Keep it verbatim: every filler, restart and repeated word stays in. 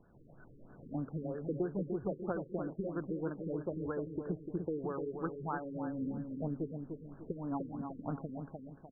Okay, so there's a different person who would be in a case anyway because people were retiring and just going on and on. Okay, okay, okay.